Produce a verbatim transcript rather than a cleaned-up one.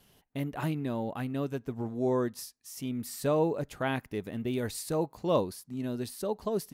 And I know, I know that the rewards seem so attractive and they are so close. You know, they're so close to